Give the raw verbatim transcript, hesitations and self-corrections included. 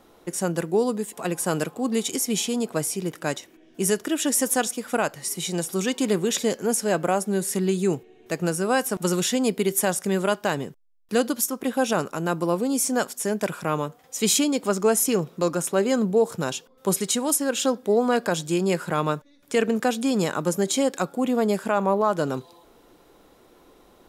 Александр Голубев, Александр Кудлич и священник Василий Ткач. Из открывшихся царских врат священнослужители вышли на своеобразную солью. Так называется возвышение перед царскими вратами. Для удобства прихожан она была вынесена в центр храма. Священник возгласил «Благословен Бог наш», после чего совершил полное кождение храма. Термин «кождение» обозначает окуривание храма ладаном.